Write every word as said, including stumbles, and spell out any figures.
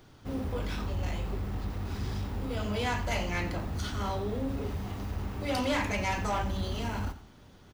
กูควรทำไงกูยังไม่อยากแต่งงานกับเขากูยังไม่อยากแต่งงานตอนนี้อ่ะ